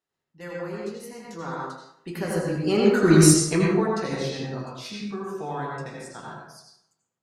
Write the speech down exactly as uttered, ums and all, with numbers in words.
Their wages had dropped because of the increased importation of cheaper foreign textiles.